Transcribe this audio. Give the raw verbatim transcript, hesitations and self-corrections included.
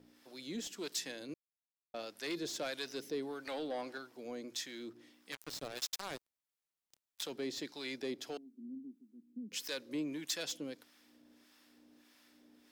we used to attend, uh, they decided that they were no longer going to emphasize tithing. So basically, they told the members of the church that being New Testament